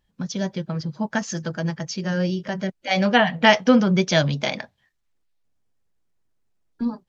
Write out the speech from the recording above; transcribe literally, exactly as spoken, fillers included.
間違ってるかもしれない。フォーカスとかなんか違う言い方みたいのがだどんどん出ちゃうみたいな。うん。